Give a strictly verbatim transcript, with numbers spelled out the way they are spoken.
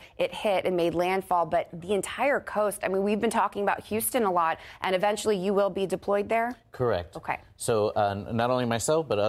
it hit and made landfall, but the entire coast. I mean, we've been talking about Houston a lot, and eventually you will be deployed there? Correct. Okay. So uh, not only myself, but